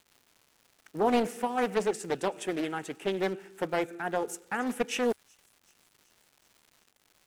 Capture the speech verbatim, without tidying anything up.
One in five visits to the doctor in the United Kingdom for both adults and for children.